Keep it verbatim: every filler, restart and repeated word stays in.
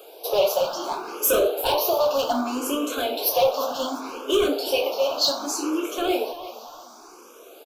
Space idea. So, absolutely amazing time to start looking and to take advantage of this unique time.